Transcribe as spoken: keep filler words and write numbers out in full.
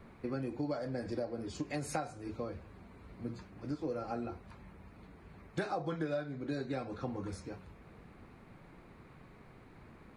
bane ko ba 'yan Najeriya bane, su 'yan sas ne kawai. Mu ji tsoron Allah. Duk abin da za mu yi mu daga gaya mu kanmu gaskiya.